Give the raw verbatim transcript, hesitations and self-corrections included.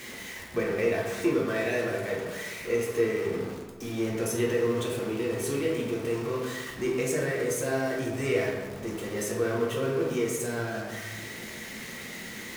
Bueno, era, mi mamá era de Maracaibo. Este, y entonces yo tengo mucha familia en el Zulia y yo tengo de esa, esa idea de que allá se juega mucho béisbol y esa...